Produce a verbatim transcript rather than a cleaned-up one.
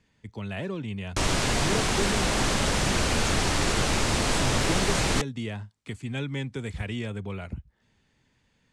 con la aerolínea. El día que finalmente dejaría de volar.